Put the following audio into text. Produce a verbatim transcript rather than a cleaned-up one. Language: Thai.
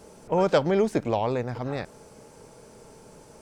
โอ้แต่ไม่รู้สึกร้อนเลยนะครับเนี่ย